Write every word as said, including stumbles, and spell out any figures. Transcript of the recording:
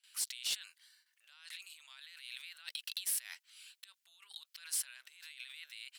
station Darjeeling Himalaya railway दा इक हिस्सा ऐ ते पूर्व उत्तर सरहदी रेलवे दे